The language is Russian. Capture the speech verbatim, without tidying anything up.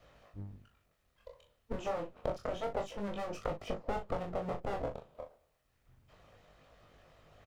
Джой, подскажи, почему девушка психует по любому поводу?